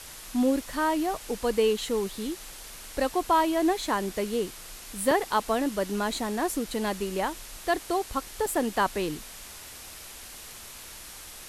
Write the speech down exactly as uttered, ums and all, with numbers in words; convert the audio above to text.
मूर्खाय उपदेशो हि प्रकोपाय न शान्तये जर आपण बदमाशांना सूचना दिल्या तर तो फक्त संतापेल.